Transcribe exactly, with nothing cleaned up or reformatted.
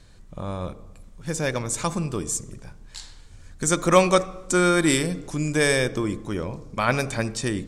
어, 회사에 가면 사훈도 있습니다. 그래서 그런 것들이 군대도 있고요. 많은 단체에